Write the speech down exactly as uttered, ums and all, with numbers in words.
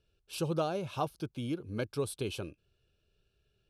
شہدائے ہفت تیر metro station